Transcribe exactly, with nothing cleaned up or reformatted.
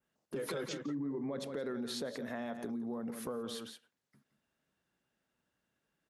Defensively, we were much better in the second half than we were in the first.